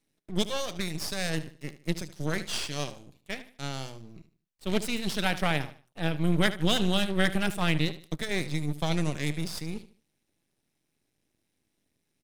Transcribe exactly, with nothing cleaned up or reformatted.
with all that being said, it, it's a great show. Okay. Um, so what season should I try out? I mean, where, one, one, where can I find it? Okay, you can find it on A B C.